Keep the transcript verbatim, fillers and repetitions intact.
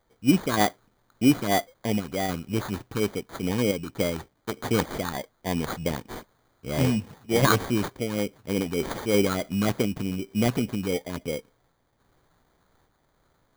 you thought, you thought, oh my god, this is perfect scenario because it's clear shot on this bench, right? Mm, yeah. Let's do this point, I'm gonna go straight up, nothing can, nothing can go up it.